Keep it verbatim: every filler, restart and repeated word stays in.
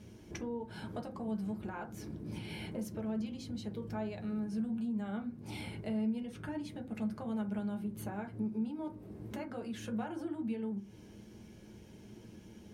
Od około dwóch lat sprowadziliśmy się tutaj z Lublina. Mieszkaliśmy początkowo na Bronowicach. Mimo tego, iż bardzo lubię Lublin,